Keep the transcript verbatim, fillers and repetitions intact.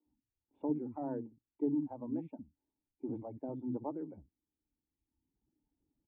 Soldier Hard didn't have a mission. He was like thousands of other men.